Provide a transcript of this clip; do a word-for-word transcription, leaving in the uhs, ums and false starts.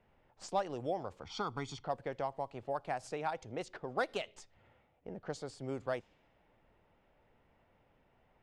Slightly warmer for sure. Breezes Carpet Coat Dog Walking forecast say hi to Miss Cricket in the Christmas mood right